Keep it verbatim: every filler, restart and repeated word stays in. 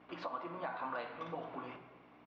อีกสองอาทิตย์มึงอยากทำอะไรมึงบอกกูเลย